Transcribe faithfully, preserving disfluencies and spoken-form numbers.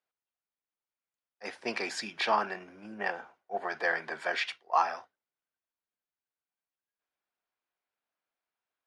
I think I see John and Mina over there in the vegetable aisle.